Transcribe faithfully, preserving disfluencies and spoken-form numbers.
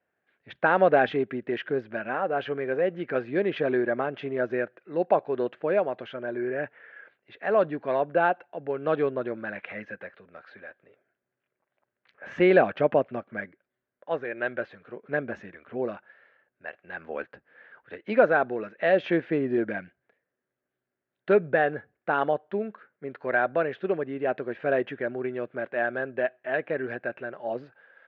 És támadásépítés közben ráadásul még az egyik az jön is előre, Mancini azért lopakodott folyamatosan előre, és eladjuk a labdát, abból nagyon-nagyon meleg helyzetek tudnak születni. Széle a csapatnak meg azért nem beszélünk, nem beszélünk róla, mert nem volt. Úgyhogy igazából az első félidőben többen támadtunk, mint korábban, és tudom, hogy írjátok, hogy felejtsük el Mourinhót, mert elment, de elkerülhetetlen az,